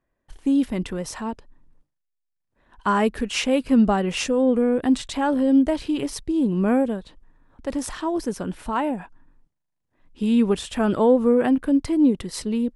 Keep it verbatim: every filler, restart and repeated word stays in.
thief into his hut. I could shake him by the shoulder and tell him that he is being murdered, that his house is on fire. He would turn over and continue to sleep.